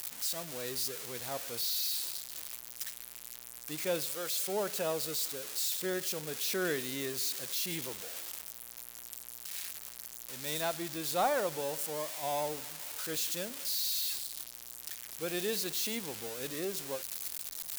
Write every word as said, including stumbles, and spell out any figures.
some ways that would help us. Because verse four tells us that spiritual maturity is achievable. It may not be desirable for all Christians, but it is achievable. It is what